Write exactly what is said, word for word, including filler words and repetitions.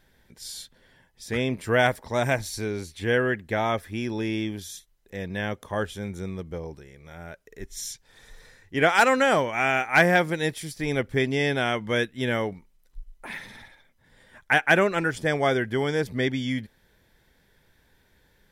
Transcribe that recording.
It's same draft class as Jared Goff. He leaves, and now Carson's in the building. Uh, it's, you know, I don't know. Uh, I have an interesting opinion, uh, but, you know, I, I don't understand why they're doing this. Maybe you